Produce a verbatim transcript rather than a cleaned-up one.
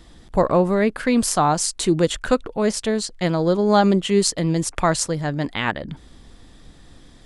Pour over a cream sauce to which cooked oysters and a little lemon juice and minced parsley have been added.